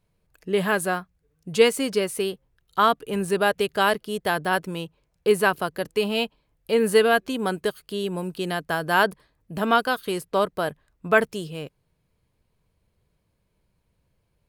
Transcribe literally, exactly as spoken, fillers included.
لہذا جیسے جیسے آپ انضباط کار کی تعداد میں اضافہ کرتے ہیں، انضباطی منطق کی ممکنہ تعداد دھماکہ خیز طور پر بڑھتی ہے۔